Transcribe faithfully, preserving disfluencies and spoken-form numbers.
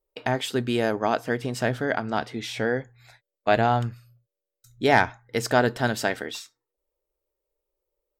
actually be a Rot thirteen cipher. I'm not too sure, but um, yeah, it's got a ton of ciphers.